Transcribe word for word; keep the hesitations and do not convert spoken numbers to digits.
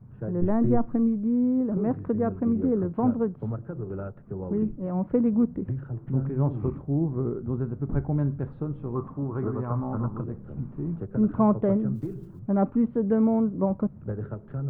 Le lundi après-midi, le mercredi après-midi et le vendredi. Oui, et on fait les goûters. Donc les gens se retrouvent, donc à peu près combien de personnes se retrouvent régulièrement dans vos activités? Une trentaine. On a plus de monde. Bon, quand